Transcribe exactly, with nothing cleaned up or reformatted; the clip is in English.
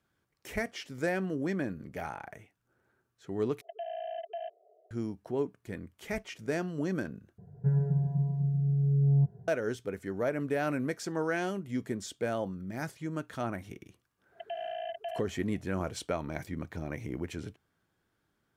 Catch them women guy. So we're looking at who, quote, can catch them women. Letters, but if you write them down and mix them around, you can spell Matthew McConaughey. Of course, you need to know how to spell Matthew McConaughey, which is a